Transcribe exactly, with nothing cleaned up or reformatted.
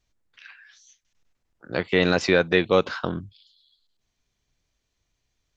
Ok, en la ciudad de Gotham.